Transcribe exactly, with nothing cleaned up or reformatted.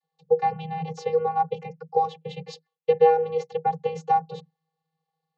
tugenemine, et see jumala abiga ikka koos püsiks ja peaministri partei staatus